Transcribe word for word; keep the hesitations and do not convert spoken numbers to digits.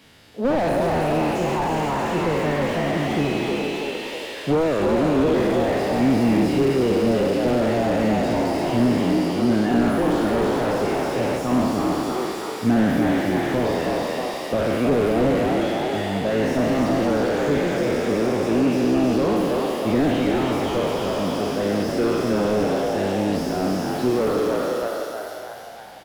We're going to have a version B. Well, manufacturing process. But if you go away and they sometimes have a frequency for little beads and those off, you can actually ask the shop something that they instill in the wall and use um, fluoro